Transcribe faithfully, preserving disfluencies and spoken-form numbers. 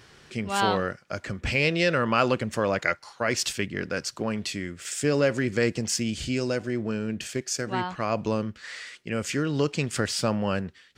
Looking wow. for a companion, or am I looking for like a Christ figure that's going to fill every vacancy, heal every wound, fix every wow. problem? You know, if you're looking for someone,